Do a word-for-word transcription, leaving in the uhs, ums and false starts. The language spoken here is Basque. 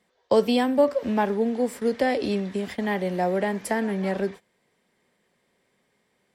Odhiambok marbungu fruta indigenaren laborantzan oinarritua du.